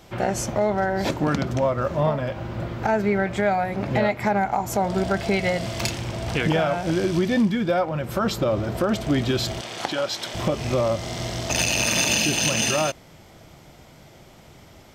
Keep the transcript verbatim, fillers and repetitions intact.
This over. Squirted water on it. As we were drilling, yeah. and it kind of also lubricated. Yeah, uh, we didn't do that one at first though. At first we just just put the, just went dry.